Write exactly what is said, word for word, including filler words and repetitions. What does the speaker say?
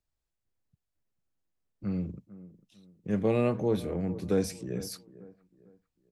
うん。いや、バナナ工場は本当大好きです。